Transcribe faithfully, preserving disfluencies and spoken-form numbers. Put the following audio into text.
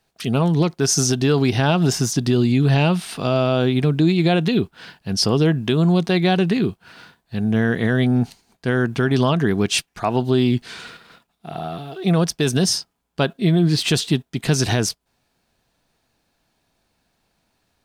you know, look, this is the deal we have. This is the deal you have. Uh, you know, do what you got to do. And so they're doing what they got to do. And they're airing their dirty laundry, which probably, uh, you know, it's business. But, you know, it's just because it has